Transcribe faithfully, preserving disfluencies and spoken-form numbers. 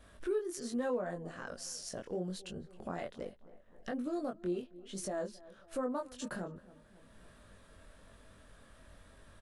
"Prudence is nowhere in the house," said Ormiston quietly, "and will not be, she says, for a month to come."